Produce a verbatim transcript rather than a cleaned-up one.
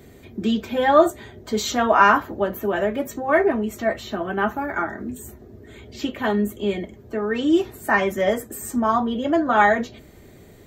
Details to show off once the weather gets warm and we start showing off our arms. She comes in three sizes, small, medium, and large.